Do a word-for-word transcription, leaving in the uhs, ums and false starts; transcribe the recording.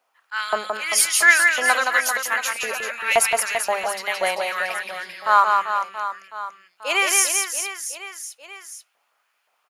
Um, it is true, another person returned to the specific point to play. Um, it is, it is, it is, it is,